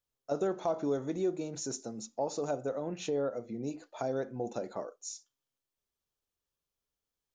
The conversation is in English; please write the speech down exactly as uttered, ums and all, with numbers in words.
Other popular video game systems also have their own share of unique pirate multicarts.